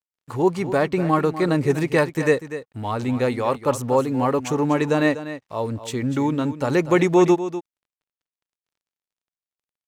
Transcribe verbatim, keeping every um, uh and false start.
ಹೋಗಿ ಬ್ಯಾಟಿಂಗ್ ಮಾಡೋಕೆ ನಂಗ್ ಹೆದ್ರಿಕೆ ಆಗ್ತಿದೆ. ಮಾಲಿಂಗ ಯಾರ್ಕರ್ಸ್ ಬೌಲಿಂಗ್ ಮಾಡೋಕ್ ಶುರು ಮಾಡಿದಾನೆ. ಅವ್ನ್ ಚೆಂಡು ನನ್ ತಲೆಗ್ ಬಡಿಬೋದು.